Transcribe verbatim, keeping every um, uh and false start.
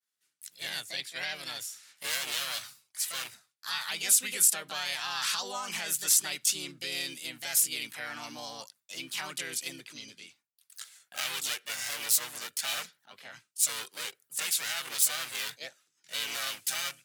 Yeah, yeah thanks, thanks for having us. us. Yeah, yeah, it's fun. Uh, I guess we could start by, uh, how long has the Snipe team been investigating paranormal encounters in the community? I would like to hand this over to Todd. Okay. So, like, thanks for having us on here. Yeah. And, um, Todd,